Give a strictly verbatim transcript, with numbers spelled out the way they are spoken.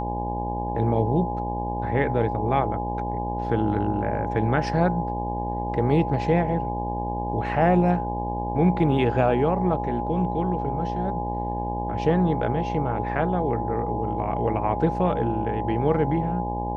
الموهوب هيقدر يطلع لك في في المشهد كمية مشاعر وحالة ممكن يغير لك الكون كله في المشهد عشان يبقى ماشي مع الحالة والعاطفة اللي بيمر بيها